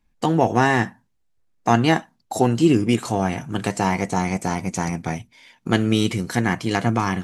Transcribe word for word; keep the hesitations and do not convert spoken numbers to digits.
ต้องบอกว่าตอนเนี้ยคนที่ถือบิตคอยอ่ะมันกระจายกระจายกระจายกระจายกันไปมันมีถึงขนาดที่รัฐบาล